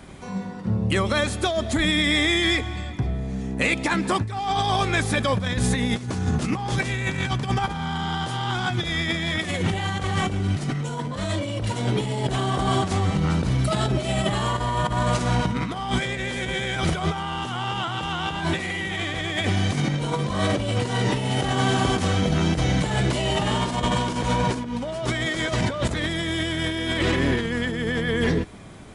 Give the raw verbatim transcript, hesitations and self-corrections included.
Io resto qui e canto come se dovessi morire domani. Domani cambierà, cambierà. Morire domani. Domani cambierà, cambierà. Morire così.